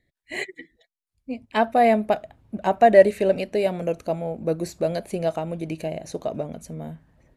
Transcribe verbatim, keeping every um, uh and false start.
Apa yang pa- apa dari film itu yang menurut kamu bagus banget sehingga kamu jadi kayak suka banget sama?